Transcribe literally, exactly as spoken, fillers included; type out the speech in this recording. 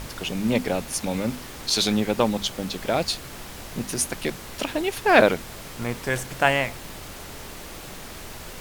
tylko że nie gra z moment, szczerze nie wiadomo, czy będzie grać i to jest takie trochę nie fair. No i to jest pytanie,